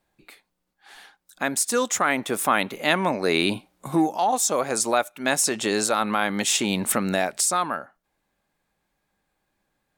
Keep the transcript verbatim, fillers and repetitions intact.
I'm still trying to find Emily, who also has left messages on my machine from that summer.